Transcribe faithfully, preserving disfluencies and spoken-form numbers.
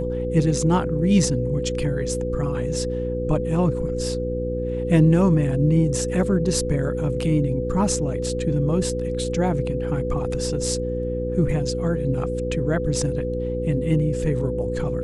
it is not reason which carries the prize, but eloquence. And no man needs ever despair of gaining proselytes to the most extravagant hypothesis, who has art enough to represent it in any favorable color.